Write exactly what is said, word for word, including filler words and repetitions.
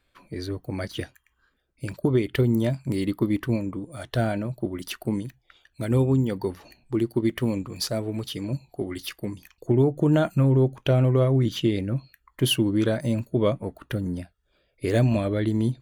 ez'oku makya. Enkuba etonnya ng'eri ku bitundu ataano ku buli kikumi nga n'obunnyogovu buli ku bitundu nsanvu mu kimu ku buli kikumi. Ku lwokuna n'olwokutaano lwa wiiki eno tusuubira enkuba okutonnya era mmwe abalimi